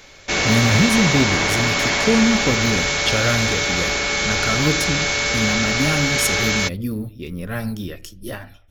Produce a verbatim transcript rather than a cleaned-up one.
Nyanya hizi mbili zina kikoni kwa juu cha rangi ya kijani na karoti ina majani sehemu ya juu yenye rangi ya kijani.